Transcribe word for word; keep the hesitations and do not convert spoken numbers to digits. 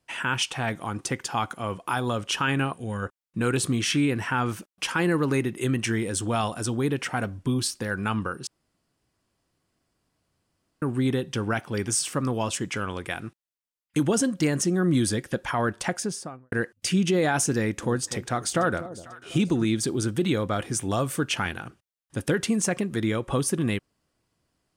hashtag on TikTok of I love China or Notice Me She and have China-related imagery as well as a way to try to boost their numbers. I'm going to read it directly. This is from the Wall Street Journal again. It wasn't dancing or music that powered Texas songwriter T J Asadeh towards TikTok stardom. He believes it was a video about his love for China. The thirteen second video posted in April